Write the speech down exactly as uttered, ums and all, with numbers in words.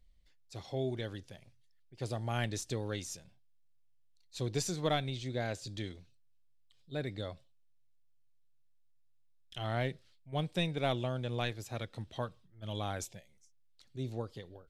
to hold everything because our mind is still racing. So this is what I need you guys to do. Let it go. All right. One thing that I learned in life is how to compartmentalize things. Leave work at work.